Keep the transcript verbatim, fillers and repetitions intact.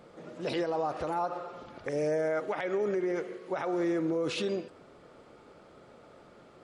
lix iyo labaatanaad waxaynu u nimi waxa weeye mooshin